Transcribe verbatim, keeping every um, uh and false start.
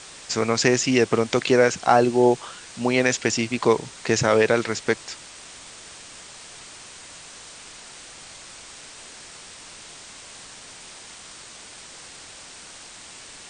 O no sé si de pronto quieras algo muy en específico que saber al respecto.